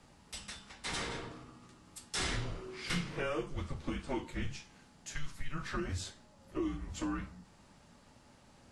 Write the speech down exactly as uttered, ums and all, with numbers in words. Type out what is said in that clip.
Should have, with the plate top cage, two feeder trays. Oh, sorry.